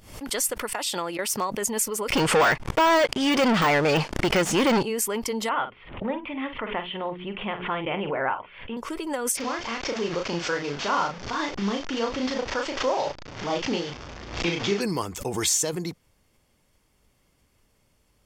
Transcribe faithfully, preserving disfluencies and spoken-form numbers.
I'm just the professional your small business was looking for. But you didn't hire me because you didn't use LinkedIn Jobs. LinkedIn has professionals you can't find anywhere else, including those who aren't actively looking for a new job, but might be open to the perfect role, like me. In a given month, over seventy